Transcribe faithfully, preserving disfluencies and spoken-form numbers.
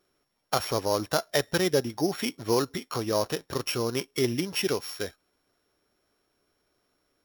A sua volta è preda di gufi, volpi, coyote, procioni e linci rosse.